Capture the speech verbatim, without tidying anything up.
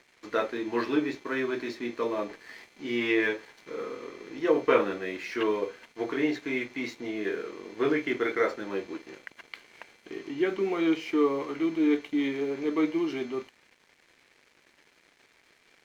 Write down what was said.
дати можливість проявити свій талант. І е, я впевнений, що в української пісні велике і прекрасне майбутнє. Я думаю, що люди, які небайдужі до